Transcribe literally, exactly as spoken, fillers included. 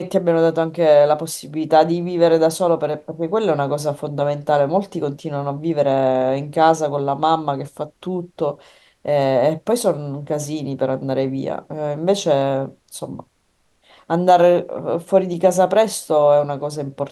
ti abbiano dato anche la possibilità di vivere da solo, per- perché quella è una cosa fondamentale. Molti continuano a vivere in casa con la mamma che fa tutto, eh, e poi sono casini per andare via. Eh, invece, insomma, andare eh, fuori di casa presto è una cosa importante.